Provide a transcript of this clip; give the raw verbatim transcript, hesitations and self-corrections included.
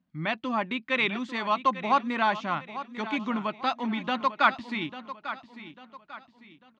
ਮੈਂ ਤੁਹਾਡੀ ਘਰੇਲੂ ਸੇਵਾ ਤੋਂ ਬਹੁਤ ਨਿਰਾਸ਼ ਹਾਂ ਕਿਉਂਕਿ ਗੁਣਵੱਤਾ ਉਮੀਦਾਂ ਤੋਂ ਘੱਟ ਸੀ।